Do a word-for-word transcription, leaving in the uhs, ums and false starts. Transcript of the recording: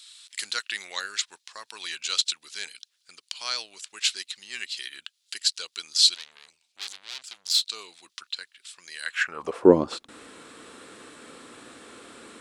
Conducting wires were properly adjusted within it, and the pile with which they communicated fixed up in the sitting room, where the warmth of the stove would protect it from the action of the frost.